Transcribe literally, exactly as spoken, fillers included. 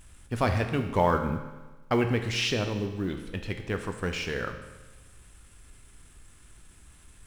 If I had no garden, I would make a shed on the roof and take it there for fresh air.